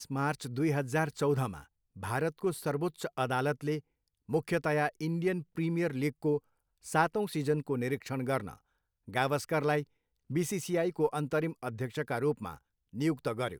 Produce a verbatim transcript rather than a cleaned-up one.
March दुई हजार चौधमा भारतको सर्वोच्च अदालतले मुख्यतया इन्डियन प्रिमियर लिगको सातौँ सिजनको निरीक्षण गर्न गावस्करलाई बिसिसिआईको अन्तरिम अध्यक्षका रूपमा नियुक्त गर्यो।